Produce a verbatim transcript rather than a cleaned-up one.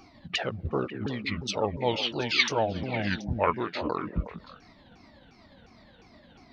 Temperate regions are mostly strongly arbitrary.